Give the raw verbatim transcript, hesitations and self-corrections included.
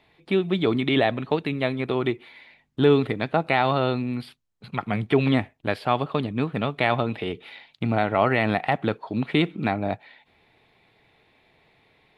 Chứ ví dụ như đi làm bên khối tư nhân như tôi đi, lương thì nó có cao hơn mặt bằng chung nha, là so với khối nhà nước thì nó cao hơn thiệt, nhưng mà rõ ràng là áp lực khủng khiếp, nào là